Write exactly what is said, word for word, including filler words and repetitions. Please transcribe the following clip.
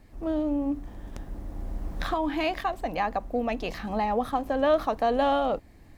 มึงเขาให้คำสัญญากับกูมากี่ครั้งแล้วว่าเขาจะเลิกเขาจะเลิก